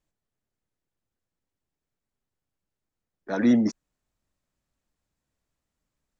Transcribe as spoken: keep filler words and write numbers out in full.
Salut,